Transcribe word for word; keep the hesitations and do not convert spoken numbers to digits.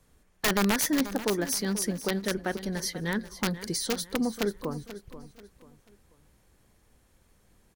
Además, en esta población se encuentra el Parque Nacional Juan Crisóstomo Falcón.